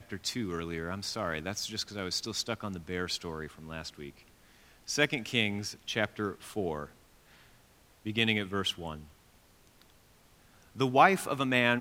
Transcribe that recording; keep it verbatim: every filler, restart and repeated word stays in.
chapter two earlier. I'm sorry. That's just because I was still stuck on the bear story from last week. Second Kings chapter four, beginning at verse one. The wife of a man